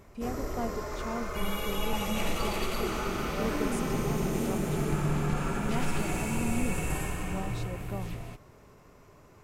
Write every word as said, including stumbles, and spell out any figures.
Pierre replied that the child born to a woman who was would have been sitting on the dormitory. He asked her how he knew where she had gone.